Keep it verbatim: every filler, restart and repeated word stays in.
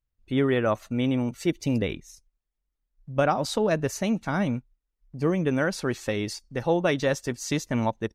period of minimum fifteen days. But also at the same time, during the nursery phase, the whole digestive system of the